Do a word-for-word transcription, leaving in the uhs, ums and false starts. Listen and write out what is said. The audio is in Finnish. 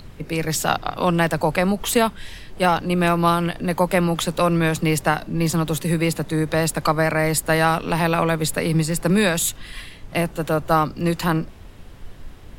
piirissä on näitä kokemuksia ja nimenomaan ne kokemukset on myös niistä niin sanotusti hyvistä tyypeistä, kavereista ja lähellä olevista ihmisistä myös. Että tota, nythän